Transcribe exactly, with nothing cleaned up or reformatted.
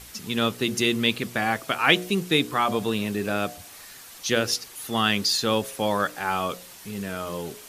you know, if they did make it back. But I think they probably ended up just flying so far out, you know,